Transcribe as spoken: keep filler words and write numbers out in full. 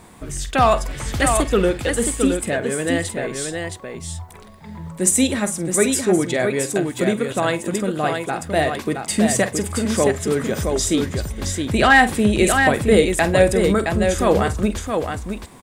Stop. Stop. Let's take a look at Let's the seat area in airspace. The seat has some the great storage areas and fully reclines into a lie flat bed with two sets of control to adjust the seat. The I F E is quite big and there is a remote control and we